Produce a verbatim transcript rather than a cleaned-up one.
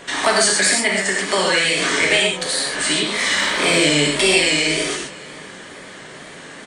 Cuando se presentan este tipo de eventos, ¿sí? eh, que